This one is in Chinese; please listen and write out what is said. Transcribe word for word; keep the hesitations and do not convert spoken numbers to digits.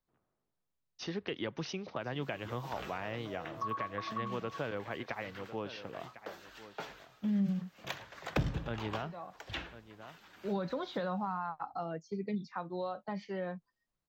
其实给也不辛苦啊，但就感觉很好玩一样，就感觉时间过得特别快，一眨眼就过去了。嗯，呃，你呢？呃，你呢？我中学的话，呃，其实跟你差不多，但是